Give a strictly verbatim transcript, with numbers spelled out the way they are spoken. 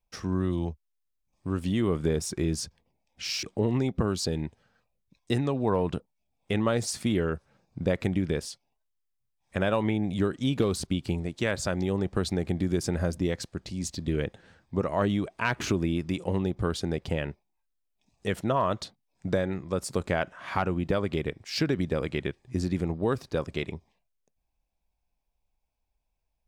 true review of this is sh- only person in the world, in my sphere, that can do this. And I don't mean your ego speaking that, yes, I'm the only person that can do this and has the expertise to do it. But are you actually the only person that can? If not, then let's look at how do we delegate it? Should it be delegated? Is it even worth delegating?